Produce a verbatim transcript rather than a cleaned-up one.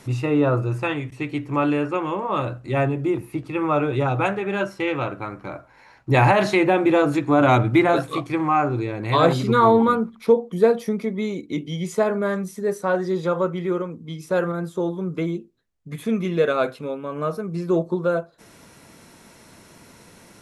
bir şey yaz desen yüksek ihtimalle yazamam ama yani bir fikrim var. Ya ben de biraz şey var kanka. Ya her şeyden birazcık var abi. Ya, Biraz fikrim vardır yani herhangi bir aşina konuda. olman çok güzel çünkü bir e, bilgisayar mühendisi de sadece Java biliyorum, bilgisayar mühendisi oldum değil. Bütün dillere hakim olman lazım. Biz de okulda